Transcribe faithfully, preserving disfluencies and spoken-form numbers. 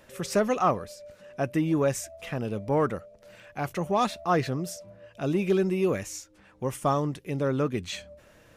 for several hours at the U S Canada border, after what items, illegal in the U S, were found in their luggage.